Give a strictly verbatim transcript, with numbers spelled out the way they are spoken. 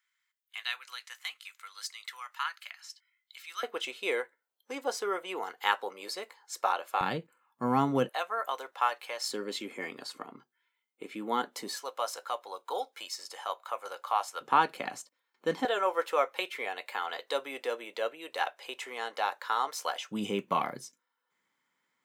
And I would like to thank you for listening to our podcast. If you like what you hear, leave us a review on Apple Music, Spotify, or on whatever other podcast service you're hearing us from. If you want to slip us a couple of gold pieces to help cover the cost of the podcast, then head on over to our Patreon account at w w w dot patreon dot com slash we hate bards.